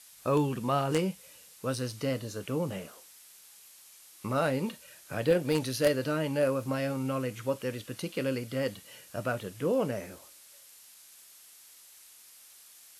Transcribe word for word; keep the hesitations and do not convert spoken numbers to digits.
Old Marley was as dead as a doornail. Mind, I don't mean to say that I know of my own knowledge what there is particularly dead about a doornail.